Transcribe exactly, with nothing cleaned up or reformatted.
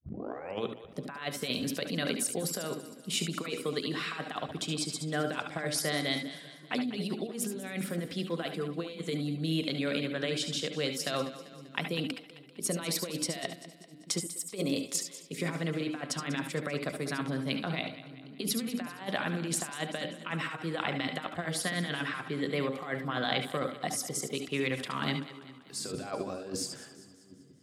the bad things, but you know, it's also, you should be grateful that you had that opportunity to know that person, and, and you know, you always learn from the people that you're with and you meet and you're in a relationship with. So I think it's a nice way to to spin it if you're having a really bad time after a breakup, for example, and think, okay, it's really bad, I'm really sad, but I'm happy that I met that person and I'm happy that they were part of my life for a specific period of time. So that was